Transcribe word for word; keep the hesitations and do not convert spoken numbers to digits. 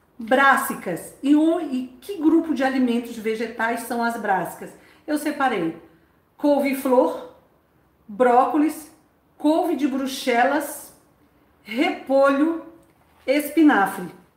Brássicas. E, um, e que grupo de alimentos vegetais são as brássicas? Eu separei couve-flor, brócolis, couve de Bruxelas, repolho, espinafre.